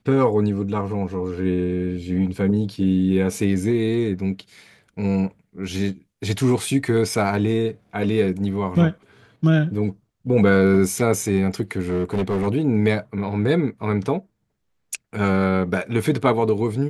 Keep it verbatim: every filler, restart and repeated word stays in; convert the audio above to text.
peur au niveau de l'argent. Genre, j'ai, j'ai eu une famille qui est assez aisée et donc on, j'ai, j'ai toujours su que ça allait aller à niveau Ouais, argent. ouais, Donc, bon, bah, ça, c'est un truc que je connais pas aujourd'hui, mais en même, en même temps, euh, bah, le fait de pas avoir de revenus